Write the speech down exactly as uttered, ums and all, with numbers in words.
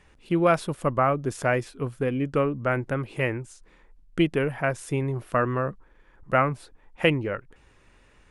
He was of about the size of the little bantam hens Peter has seen in Farmer Brown's henyard.